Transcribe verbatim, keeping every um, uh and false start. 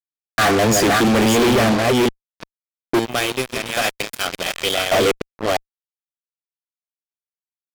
อ่านหนังสือพิมพ์วันนี้หรือยังนะยืนดูไหมเรื่องนี้กลายเป็นข่าวใหญ่ไปแล้ว